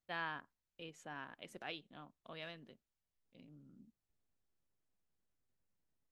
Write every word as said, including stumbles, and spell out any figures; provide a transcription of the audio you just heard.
está esa, ese país, ¿no? Obviamente. Em,